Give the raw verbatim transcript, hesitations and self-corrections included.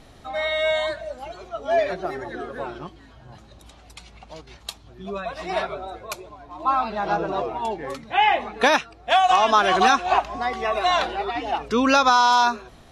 ကဲကောင်းပါလေခင်ဗျာတူလာပါ